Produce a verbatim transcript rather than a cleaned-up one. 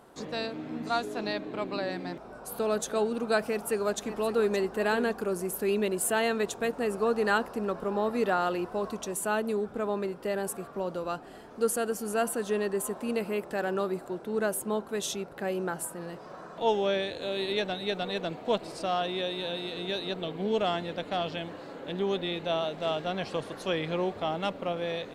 Zdravstvene probleme. Stolačka udruga Hercegovački plodovi Mediterana kroz istoimeni sajam već petnaest godina aktivno promovira, ali i potiče sadnju upravo mediteranskih plodova. Do sada su zasađene desetine hektara novih kultura, smokve, šipka i masline. Ovo je jedan, jedan, jedan poticaj, jedno guranje, da kažem, ljudi da, da, da nešto od svojih ruka naprave.